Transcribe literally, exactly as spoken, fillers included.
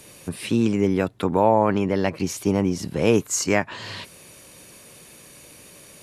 figli degli Ottoboni, della Cristina di Svezia.